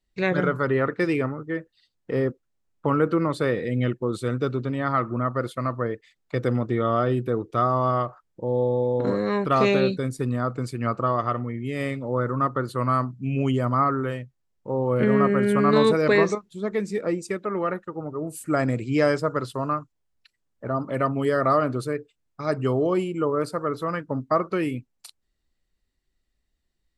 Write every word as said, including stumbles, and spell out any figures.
Me Claro. refería a que digamos que, eh, ponle tú, no sé, en el call center tú tenías alguna persona pues que te motivaba y te gustaba, o Ah, ok. tra- te, te enseñaba, te enseñó a trabajar muy bien, o era una persona muy amable, o era una Mm, persona, no sé, no, de pues, pronto, tú sabes que en ci- hay ciertos lugares que como que, uf, la energía de esa persona era, era muy agradable, entonces, ah, yo voy y lo veo a esa persona y comparto y